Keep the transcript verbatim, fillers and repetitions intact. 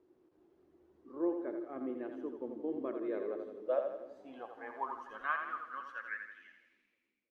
Roca amenazó con bombardear la ciudad si los revolucionarios no se rendían.